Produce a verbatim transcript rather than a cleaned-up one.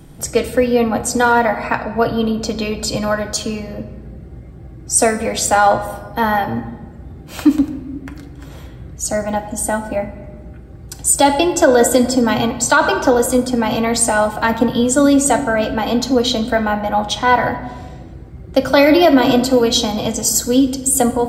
what's good for you and what's not, or how, what you need to do to, in order to serve yourself. Um, serving up his self here. Stepping to listen to my, stopping to listen to my inner self, I can easily separate my intuition from my mental chatter. The clarity of my intuition is a sweet, simple